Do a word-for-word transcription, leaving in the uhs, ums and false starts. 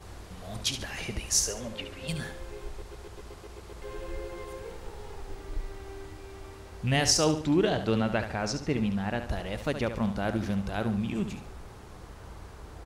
Monte da Redenção Divina? Nessa altura, a dona da casa terminara a tarefa de aprontar o jantar humilde.